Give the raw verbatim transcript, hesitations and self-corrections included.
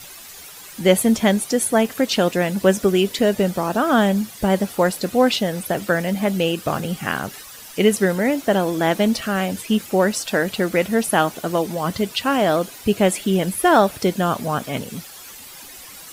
This intense dislike for children was believed to have been brought on by the forced abortions that Vernon had made Bonnie have. It is rumored that eleven times he forced her to rid herself of a wanted child because he himself did not want any.